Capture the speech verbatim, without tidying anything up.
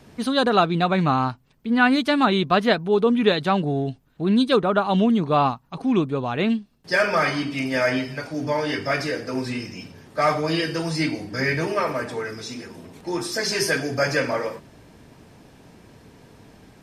ဒီဆိုရတက်လာပြီးနောက်ပိုင်းမှာပညာရေးကျန်းမာရေးဘတ်ဂျက်ပို့အသုံးပြုတဲ့အကြောင်းကိုဝန်ကြီးချုပ်ဒေါက်တာအောင်မိုးညိုကအခုလိုပြောပါတယ်ကျန်းမာရေးပညာရေးနှစ်ခုပေါင်းရဲ့ဘတ်ဂျက်အသုံးစရိတ်သည်ကာကွယ်ရေးအသုံးစရိတ်ကိုဘယ်တော့မှကျော်တယ်မရှိခဲ့ဘူးကို ၁၈ ၁၉ ဘတ်ဂျက်မှာတော့